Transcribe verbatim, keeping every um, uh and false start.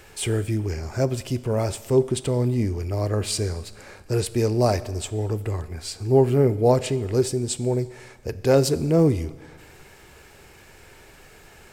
serve you well. Help us to keep our eyes focused on you and not ourselves. Let us be a light in this world of darkness. And Lord, if anyone watching or listening this morning that doesn't know you,